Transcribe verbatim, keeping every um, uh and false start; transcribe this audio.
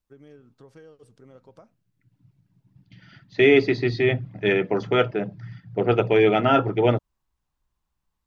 primer trofeo, su primera copa? Sí, sí, sí, sí, eh, por suerte, por suerte ha podido ganar, porque bueno,